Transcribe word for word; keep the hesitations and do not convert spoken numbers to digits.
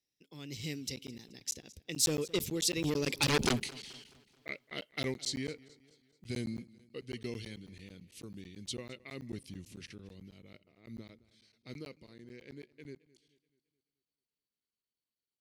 on him taking that next step. And so if we're sitting here like, I don't think, I, I, I don't see it, then they go hand in hand for me. And so I, I'm with you for sure on that. I, I'm not, I'm not buying it. And it, and it,